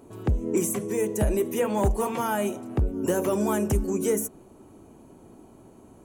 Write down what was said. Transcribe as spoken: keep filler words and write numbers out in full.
Isipeta ni pia mwa kwa mai ndava mwanti kujesi